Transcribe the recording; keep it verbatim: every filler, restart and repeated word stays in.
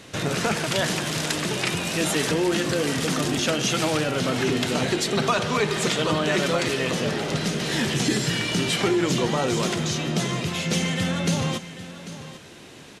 Che sei tu? Io te lo dico, yo no voy a repartir esto. Yo no voy a repartir esto. Yo era un copado igual.